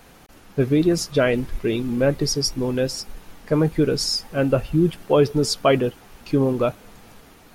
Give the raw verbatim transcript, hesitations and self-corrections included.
The various giant praying mantises known as Kamacuras and the huge poisonous spider Kumonga.